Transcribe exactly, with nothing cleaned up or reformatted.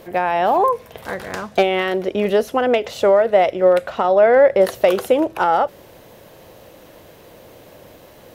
Argyle. Argyle. And you just want to make sure that your color is facing up.